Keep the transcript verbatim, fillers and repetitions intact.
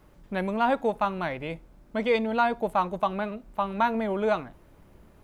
ไหนมึงเล่าให้กูฟังใหม่ดิเมื่อกี้ไอ้นุ้ยเล่าให้กูฟังกูฟังแม่งฟังแม่งไม่รู้เรื่อง